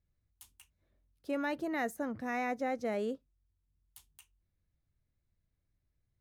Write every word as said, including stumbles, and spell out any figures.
Ke ma kina son kaya jajaye?